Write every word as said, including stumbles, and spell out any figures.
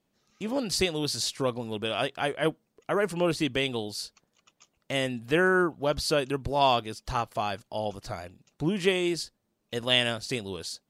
even when Saint Louis is struggling a little bit, I I, I write for Motor City Bengals, and their website, their blog is top five all the time. Blue Jays, Atlanta, Saint Louis.